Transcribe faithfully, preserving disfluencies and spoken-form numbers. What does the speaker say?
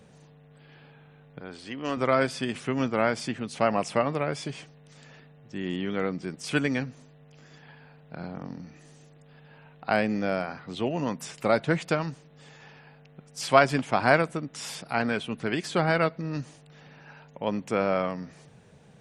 siebenunddreißig, fünfunddreißig und zweimal zweiunddreißig. Die Jüngeren sind Zwillinge. Ein Sohn und drei Töchter. Zwei sind verheiratet, eine ist unterwegs zu heiraten. Und äh,